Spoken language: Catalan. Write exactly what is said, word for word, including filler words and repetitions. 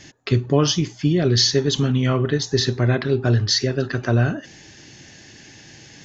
que posi fi a les seves maniobres de separar el valencià del català.